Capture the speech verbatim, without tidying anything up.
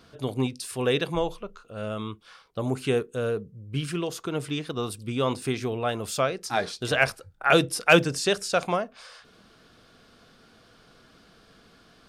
Nog niet volledig mogelijk. Um, dan moet je uh, BVLOS kunnen vliegen. Dat is Beyond Visual Line of Sight. Juist. Dus echt uit, uit het zicht, zeg maar.